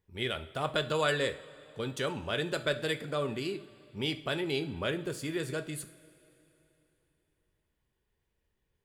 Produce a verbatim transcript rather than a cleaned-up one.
మీరంతా పెద్దవాళ్ళే, కొంచెం మరింత పెద్దరికంగా ఉండి, మీ పనిని మరింత సీరియస్గా తీసు